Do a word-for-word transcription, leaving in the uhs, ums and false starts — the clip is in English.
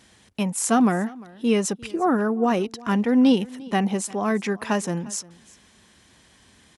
In summer, he is a purer white underneath than his larger cousins.